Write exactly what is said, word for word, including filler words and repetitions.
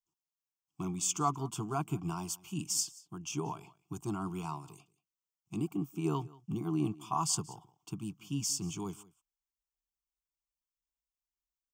when we struggle to recognize peace or joy within our reality, and it can feel nearly impossible to be peace and joyful.